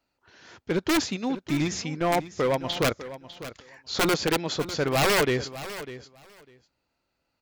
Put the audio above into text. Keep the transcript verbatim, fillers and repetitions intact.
Pero todo es inútil si no probamos suerte. Solo seremos observadores